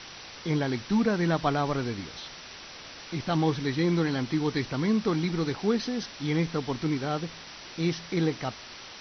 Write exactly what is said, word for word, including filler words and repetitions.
en la lectura de la palabra de Dios. Estamos leyendo en el Antiguo Testamento el libro de Jueces y en esta oportunidad es el capítulo